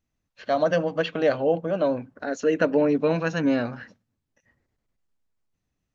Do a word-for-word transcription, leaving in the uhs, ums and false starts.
Ficava mó tempo pra escolher a roupa. Eu não. Ah, isso aí tá bom aí, vamos fazer mesmo.